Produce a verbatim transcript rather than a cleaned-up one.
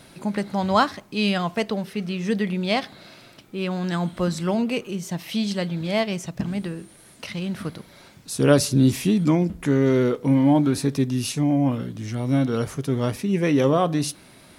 complètement noir. Et en fait, on fait des jeux de lumière et on est en pause longue et ça fige la lumière et ça permet de créer une photo. Cela signifie donc qu'au moment de cette édition du Jardin de la photographie, il va y avoir des